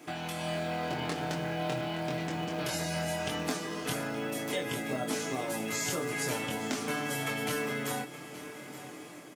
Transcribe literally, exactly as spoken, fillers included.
Everybody belongs sometimes.